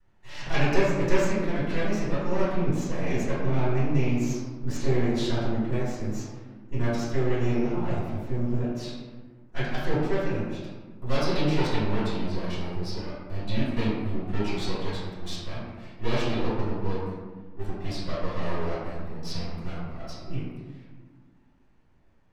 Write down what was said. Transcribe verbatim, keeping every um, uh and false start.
And it does, it does seem kind of crazy, but all I can say is that when I'm in these mysterious shadowy places, you know, I just feel really alive. I feel that, I, I feel privileged. Well, that's an interesting word to use, actually, because uh, I do think you approach your subjects with respect. You actually open the book with a piece about the horror and insane clown class. Mm.